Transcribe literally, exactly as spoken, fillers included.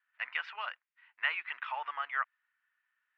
And guess what? Now you can call them on your